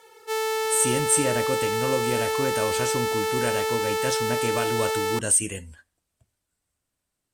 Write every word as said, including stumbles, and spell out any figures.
Zientziarako, teknologiarako eta osasun kulturarako gaitasunak ebaluatu gura ziren.